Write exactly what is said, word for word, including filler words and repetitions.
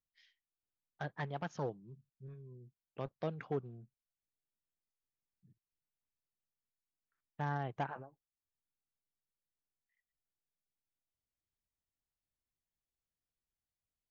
อันอันเนี้ยผสมอืมลดต้นทุนใช่แต่อันแล้ว